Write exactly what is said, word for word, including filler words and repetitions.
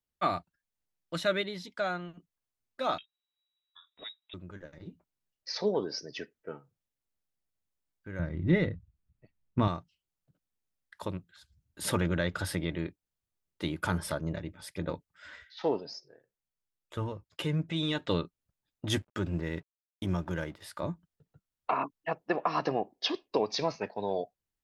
まあ、おしゃべり時間がじゅっぷんぐらいそうですね、じゅっぷん。ぐらいで、まあ、こんそれぐらい稼げるっていう換算になりますけど、そうですね。と検品やとじゅっぷんで今ぐらいですか？あ、いや、でも、あ、でも、ちょっと落ちますね、この、